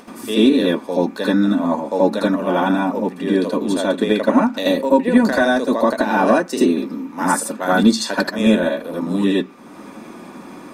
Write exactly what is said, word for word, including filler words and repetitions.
fi hooggan hooggan olaanaa O P D O ta'uu isaatu beekama. O P D O'n karaa tokko akka aawaatti maastar pilaanichi haqameera yommuu